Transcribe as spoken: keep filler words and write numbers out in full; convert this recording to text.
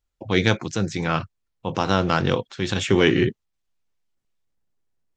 我应该不正经啊，我把她的男友推下去喂鱼。